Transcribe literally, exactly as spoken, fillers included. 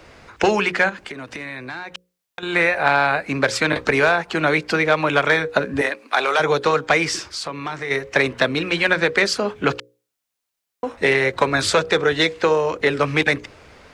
públicas que no tienen nada que darle a inversiones privadas que uno ha visto, digamos, en la red de, a lo largo de todo el país. Son más de treinta mil millones de pesos los que eh, comenzó este proyecto el dos mil veinte.